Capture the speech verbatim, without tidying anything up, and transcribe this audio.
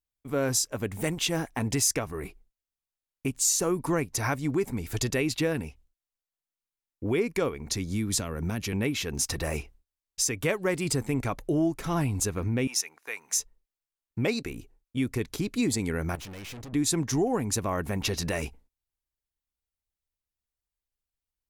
verse of adventure and discovery. It's so great to have you with me for today's journey. We're going to use our imaginations today, so get ready to think up all kinds of amazing things. Maybe you could keep using your imagination to do some drawings of our adventure today.